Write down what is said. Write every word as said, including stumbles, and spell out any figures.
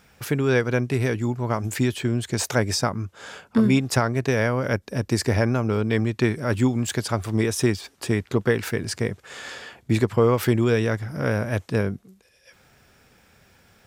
at finde ud af, hvordan det her juleprogram den fireogtyvende skal strikkes sammen. Og mm. min tanke, det er jo, at, at det skal handle om noget, nemlig det, at julen skal transformeres til et, til et globalt fællesskab. Vi skal prøve at finde ud af, at, at